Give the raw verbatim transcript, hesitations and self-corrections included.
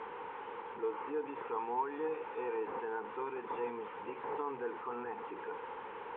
Lo zio di sua moglie era il senatore James Dixon del Connecticut.